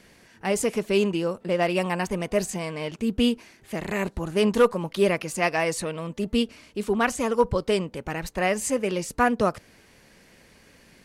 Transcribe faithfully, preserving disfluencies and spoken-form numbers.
A ese jefe indio le darían ganas de meterse en el tipi, cerrar por dentro, como quiera que se haga eso en un tipi, y fumarse algo potente para abstraerse del espanto actual.